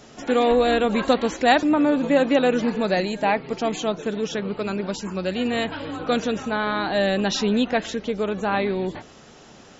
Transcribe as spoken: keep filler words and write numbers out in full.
którą robi Toto Sklep. Mamy wiele różnych modeli, tak? Począwszy od serduszek wykonanych właśnie z modeliny, kończąc na naszyjnikach wszelkiego rodzaju.